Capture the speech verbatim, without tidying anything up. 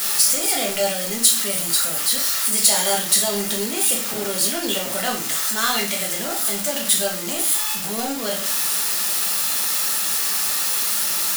పోస్తే రెండో రోజు నుంచి ఉపయోగించుకోవచ్చు. ఇది చాలా రుచిగా ఉంటుంది, ఎక్కువ రోజులు నిల్వ కూడా ఉంటుంది. మా వంటగదిలో ఎంతో రుచిగా ఉండే గోంగూర